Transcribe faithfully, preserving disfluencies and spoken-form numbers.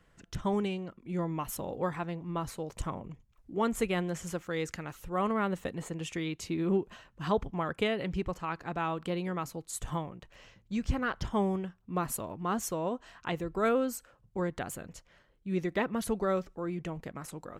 toning your muscle or having muscle tone. Once again, this is a phrase kind of thrown around the fitness industry to help market, and people talk about getting your muscles toned. You cannot tone muscle. Muscle either grows or it doesn't. You either get muscle growth or you don't get muscle growth.